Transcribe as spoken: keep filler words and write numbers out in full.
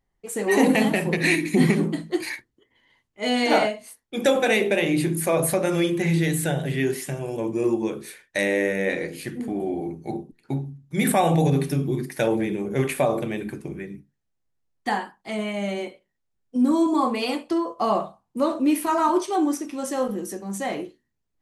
que ser homem, né? Foi. Tá. É, Então, peraí, peraí, tipo, só, só dando interjeição interjeição logo, é, tipo, o, o- me fala um pouco do que tu, do que tá ouvindo, eu te falo também do que eu tô ouvindo. tá. É, no momento, ó, vamos- me fala a última música que você ouviu, você consegue?